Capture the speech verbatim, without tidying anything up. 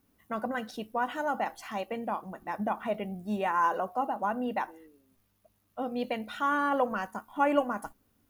น้องกำลังคิดว่าถ้าเราแบบใช้เป็นดอกเหมือนแบบดอกไฮเดรนเยียแล้วก็แบบว่ามีแบบเออมีเป็นผ้าลงมาจากห้อยลงมาจาก